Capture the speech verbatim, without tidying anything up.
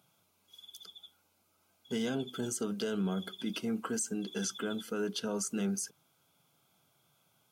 The young Prince of Denmark became christened as grandfather Charles' namesake.